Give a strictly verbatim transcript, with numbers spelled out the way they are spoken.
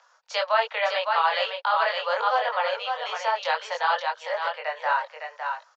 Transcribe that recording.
செவ்வாய்க்கிழமை காலை அவரது வருங்கால மனைவி மெலிசா ஜாக்சனால் இறந்து கிடந்தார்.